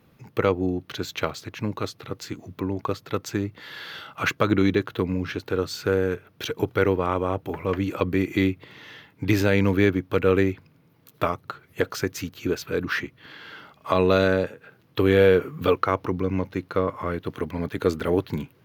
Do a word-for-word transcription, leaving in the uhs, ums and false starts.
úpravu přes částečnou kastraci, úplnou kastraci, až pak dojde k tomu, že teda se přeoperovává pohlaví, aby i designově vypadaly tak, jak se cítí ve své duši. Ale to je velká problematika a je to problematika zdravotní.